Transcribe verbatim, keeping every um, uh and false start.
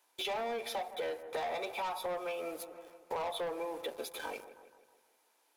It is generally accepted that any castle remains were also removed at this time.